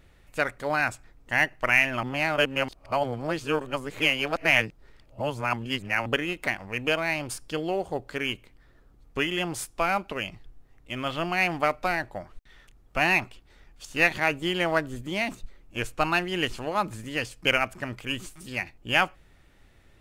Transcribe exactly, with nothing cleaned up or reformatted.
Мастер-класс. Как правильно мерами столовый зюрга захееватель. Узнав дня брика, выбираем скиллуху крик, пылим статуи и нажимаем в атаку. Так, все ходили вот здесь и становились вот здесь в пиратском кресте. Я